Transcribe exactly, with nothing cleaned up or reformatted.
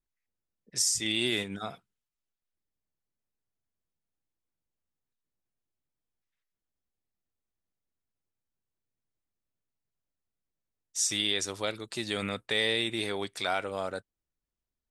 Sí, no. Sí, eso fue algo que yo noté y dije, uy, claro, ahora